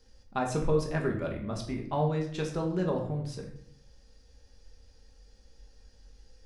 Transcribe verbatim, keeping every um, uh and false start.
I suppose everybody must be always just a little homesick.